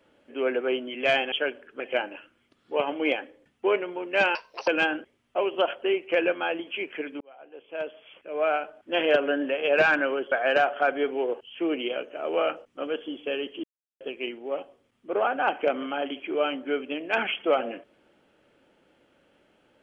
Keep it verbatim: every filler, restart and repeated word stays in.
دول بين لا شك مكانه وهم يعني ونمونا مثلا أو ضغطي كلماليكي كردوا على أساس سواء نهيلا لإيران والعراق بيبو سوريا أو ما بس يسالكي تقيبوا بروانا كم مالكي وان جوبدن ناشتوان